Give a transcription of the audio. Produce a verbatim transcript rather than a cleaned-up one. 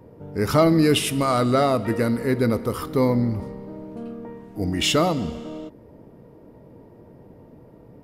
היכן יש מעלה בגן עדן התחתון, ומשם